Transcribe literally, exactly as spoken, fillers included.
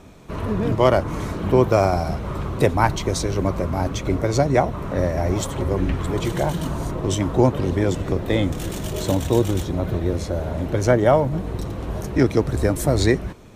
Embora toda temática seja uma temática empresarial, é a isso que vamos nos dedicar. Os encontros mesmo que eu tenho são todos de natureza empresarial, né? E o que eu pretendo fazer